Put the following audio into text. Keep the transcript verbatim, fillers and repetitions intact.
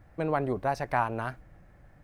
เป็นวันหยุดราชการนะ